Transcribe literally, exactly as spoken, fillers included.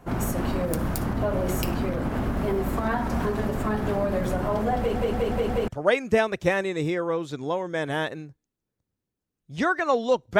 Secure, totally secure. In the front, under the front door, there's a hole that big, big, big, big, big. Parading down the Canyon of Heroes in Lower Manhattan, you're going to look back.